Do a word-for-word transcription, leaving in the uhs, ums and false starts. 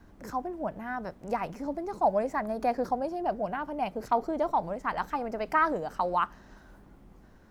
เขาเป็นหัวหน้าแบบใหญ่คือเขาเป็นเจ้าของบริษัทไงแกคือเขาไม่ใช่แบบหัวหน้าแผนกคือเขาคือเจ้าของบริษัทแล้วใครมันจะไปกล้าหือกับเขาวะ